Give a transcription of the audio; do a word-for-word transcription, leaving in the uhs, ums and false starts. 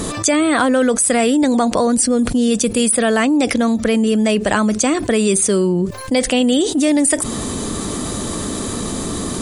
จ้าเอาโลลูกสไลนังบางปอนส่วนพงีจิตีสระลันในขนมเปรนิมในพระอามาจ้าพระเยซูในไงนี้ยังนังสัก